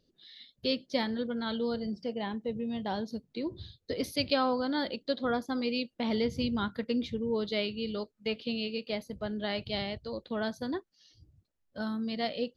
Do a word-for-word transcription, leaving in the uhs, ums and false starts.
कि एक चैनल बना लूँ और इंस्टाग्राम पे भी मैं डाल सकती हूँ। तो इससे क्या होगा ना, एक तो थोड़ा सा मेरी पहले से ही मार्केटिंग शुरू हो जाएगी, लोग देखेंगे कि कैसे बन रहा है क्या है, तो थोड़ा सा ना अ, मेरा एक